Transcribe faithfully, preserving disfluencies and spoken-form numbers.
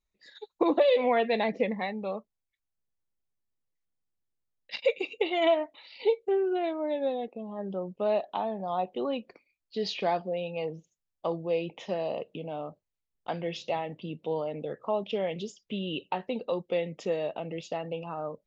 Way more than I can handle. Yeah, it's way more than I can handle. But I don't know. I feel like just traveling is a way to, you know, understand people and their culture and just be, I think, open to understanding how